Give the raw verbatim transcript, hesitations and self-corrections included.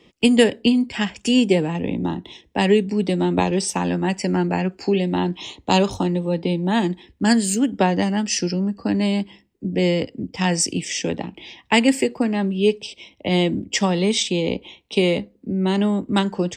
این این تهدیده برای من، برای بود من، برای سلامت من، برای پول من، برای خانواده من. من زود بدنم شروع میکنه به تضعیف شدن. اگه فکر کنم یک چالشیه که منو من کنترل